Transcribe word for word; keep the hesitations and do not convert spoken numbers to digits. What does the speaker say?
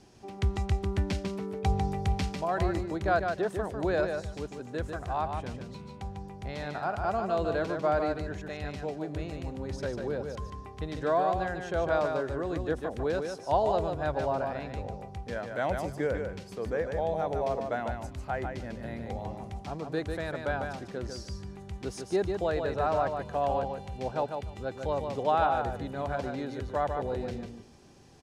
Marty, we got different widths with the different options, and I, I don't know that everybody understands what we mean when we say width. Can you draw on there and show how there's really different widths? All of them have a lot of angle. Yeah, bounce is good. So they all have a lot of bounce, height, and angle on them. I'm a big fan of bounce because the skid plate, as I like to call it, will help the club glide if you know how to use it properly and